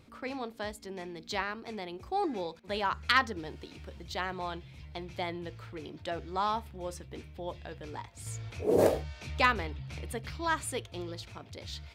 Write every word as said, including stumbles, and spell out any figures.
cream on first and then the jam, and then in Cornwall, they are adamant that you put the jam on and then the cream. Don't laugh, wars have been fought over less. Gammon. It's a classic English pub dish.